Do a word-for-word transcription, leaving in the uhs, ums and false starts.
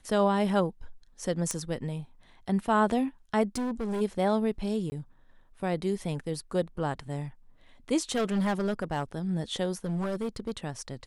"So I hope," said Missus Whitney. "And, Father, I do believe they'll repay you, for I do think there's good blood there. These children have a look about them that shows them worthy to be trusted."